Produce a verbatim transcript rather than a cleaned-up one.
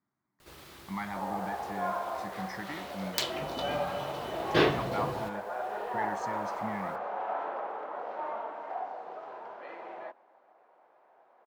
I might have a little bit to, to contribute and uh, to help out the greater sales community.